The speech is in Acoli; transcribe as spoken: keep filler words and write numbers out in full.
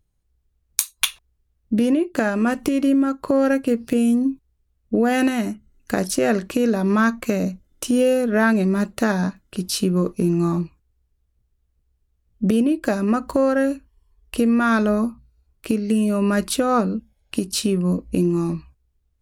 Binika matidi ma kore ki piny wene kacel ki lamake tye rangi matar kicibo i ngom. Binika ma kore ki malo kilingo macol kicibo i ngom.